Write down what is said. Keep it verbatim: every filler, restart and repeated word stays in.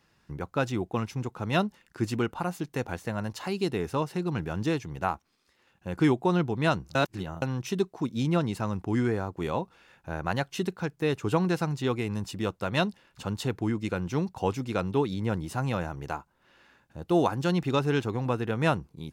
몇 가지 요건을 충족하면 그 집을 팔았을 때 발생하는 차익에 대해서 세금을 면제해 줍니다. 그 요건을 보면 취득 후 이 년 이상은 보유해야 하고요. 만약 취득할 때 조정 대상 지역에 있는 집이었다면 전체 보유기간 중 거주기간도 이 년 이상이어야 합니다. 또 완전히 비과세를 적용받으려면 이